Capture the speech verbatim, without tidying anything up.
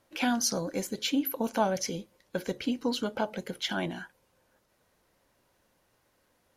The Council is the chief authority of the People's Republic of China.